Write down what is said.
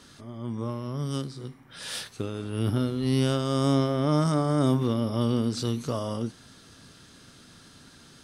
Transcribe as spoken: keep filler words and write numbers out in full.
बास कर हरिया बास का